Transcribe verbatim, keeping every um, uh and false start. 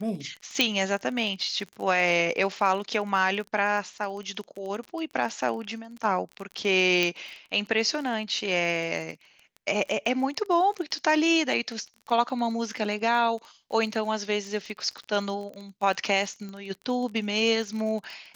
Sim, exatamente. Tipo, é, eu falo que eu malho para a saúde do corpo e para a saúde mental, porque é impressionante, é, é, é é muito bom, porque tu tá ali, daí tu s- coloca uma música legal, ou então às vezes eu fico escutando um podcast no YouTube mesmo,